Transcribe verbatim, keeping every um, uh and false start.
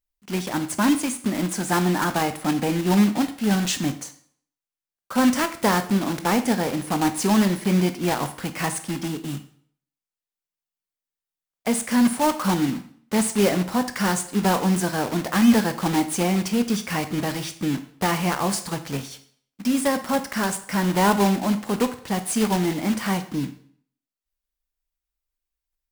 Am zwanzigsten in Zusammenarbeit von Ben Jung und Björn Schmidt. Kontaktdaten und weitere Informationen findet ihr auf prekaski punkt de. Es kann vorkommen, dass wir im Podcast über unsere und andere kommerziellen Tätigkeiten berichten, daher ausdrücklich: Dieser Podcast kann Werbung und Produktplatzierungen enthalten.